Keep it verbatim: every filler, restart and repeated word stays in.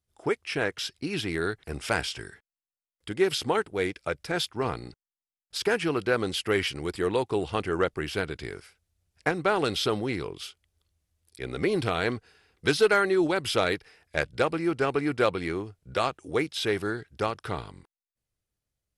quick checks easier and faster. To give SmartWeight a test run, schedule a demonstration with your local Hunter representative and balance some wheels. In the meantime, visit our new website at w w w dot weight saver dot com.